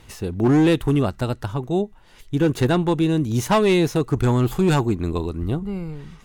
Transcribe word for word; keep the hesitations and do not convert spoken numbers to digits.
있어요. 몰래 돈이 왔다 갔다 하고 이런 재단법인은 이사회에서 그 병원을 소유하고 있는 거거든요. 네.